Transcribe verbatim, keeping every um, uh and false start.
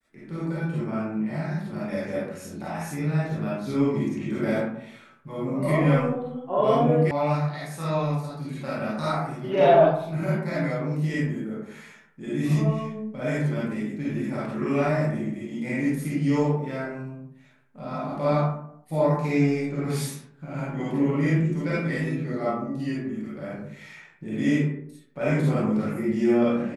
Itu kan cuman ya cuma lihat presentasi lah, cuma Zoom gitu, gitu kan. Nggak mungkin yang nggak mungkin Oh, olah Excel satu juta data gitu kan. iya. Kan nggak mungkin gitu. Jadi Oh, paling cuma kayak gitu, jadi nggak perlu lah yang di, di ngedit video yang eh, apa four K terus eh, dua puluh menit itu kan kayaknya juga nggak mungkin gitu kan. Jadi paling cuma muter video